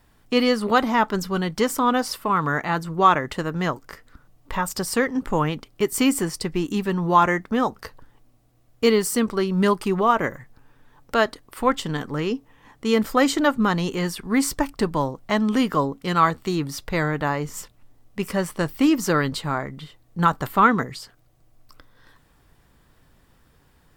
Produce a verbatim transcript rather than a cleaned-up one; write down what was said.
It is what happens when a dishonest farmer adds water to the milk. Past a certain point, it ceases to be even watered milk. It is simply milky water. But, fortunately, the inflation of money is respectable and legal in our thieves' paradise, because the thieves are in charge, not the farmers.